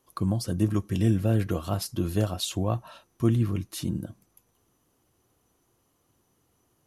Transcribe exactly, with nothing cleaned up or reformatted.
commence à développer l'élevage de races de vers à soie polyvoltines.